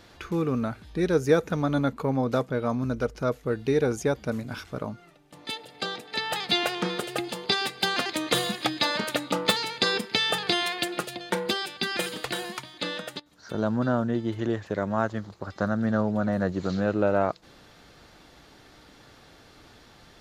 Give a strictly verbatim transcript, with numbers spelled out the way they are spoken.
ټولو نه ډیره زیاته مننه کوم او دا پیغامونه درته په ډیره زیاته مینه خپروم. سلامونه او نیکی هیلې احترامات مې په پښتنه مینه ومنئ. نجیب امیر لره